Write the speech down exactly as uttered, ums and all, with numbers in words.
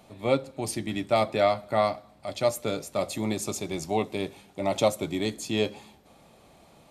văd posibilitatea ca această stațiune să se dezvolte în această direcție,